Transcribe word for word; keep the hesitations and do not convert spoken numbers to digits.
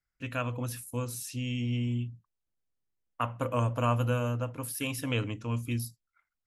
aplicava como se fosse a, pro- a prova da, da proficiência mesmo. Então eu fiz